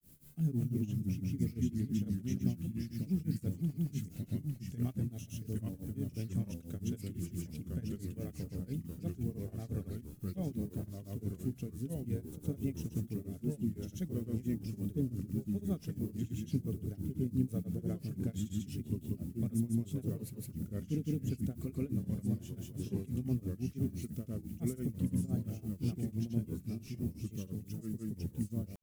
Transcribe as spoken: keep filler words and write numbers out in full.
również przyjrzeć się tematem naszej rozmowy będzie książka czeskiej Rakowej zatytułowana Autorka twórczość zyskuje coraz większą popularność, z czego większy poza czego dzisiejszym programie nie ma zadobranych garści szyki oraz mocnego który przedstawi kolejną rozmowę naszego monologu, który przedstawi aspekty wyzwania naszego monologu.